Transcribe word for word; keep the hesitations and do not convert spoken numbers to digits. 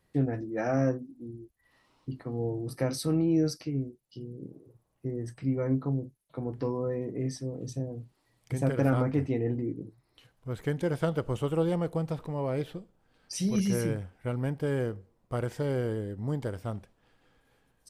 funcionalidad y, y como buscar sonidos que, que, que describan como, como todo e- eso, esa, Qué esa trama que interesante. tiene el libro. Pues qué interesante. Pues otro día me cuentas cómo va eso, Sí, sí, sí. porque realmente parece muy interesante.